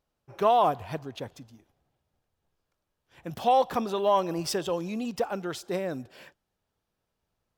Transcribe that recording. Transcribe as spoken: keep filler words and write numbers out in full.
God had rejected you. And Paul comes along and he says, oh, you need to understand